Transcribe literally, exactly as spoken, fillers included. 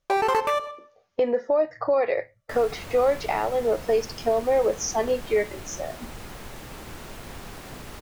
In the fourth quarter, coach George Allen replaced Kilmer with Sonny Jurgensen.